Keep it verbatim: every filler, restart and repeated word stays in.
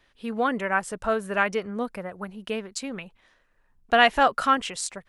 He wondered, I suppose, that I didn't look at it when he gave it to me. But I felt conscience-stricken.